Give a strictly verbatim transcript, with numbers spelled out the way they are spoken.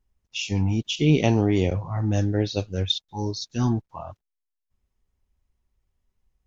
Shunichi and Ryo are members of their school's film club.